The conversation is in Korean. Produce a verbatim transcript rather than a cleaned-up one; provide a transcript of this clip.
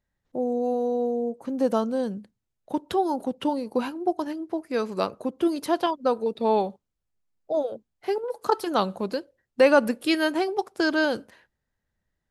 어, 근데 나는 고통은 고통이고 행복은 행복이어서 난 고통이 찾아온다고 더, 어, 행복하진 않거든? 내가 느끼는 행복들은